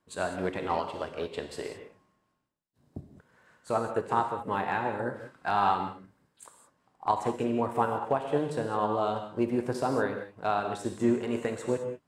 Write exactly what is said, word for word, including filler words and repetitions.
uh, newer technology like H M C. So I'm at the top of my hour. Um, I'll take any more final questions, and I'll uh, leave you with a summary. Uh, just to do anything switch.